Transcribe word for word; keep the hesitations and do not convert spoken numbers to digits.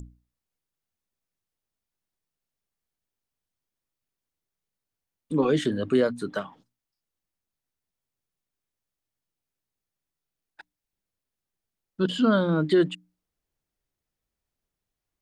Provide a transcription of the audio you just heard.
我会选择不要知道。不是啊，就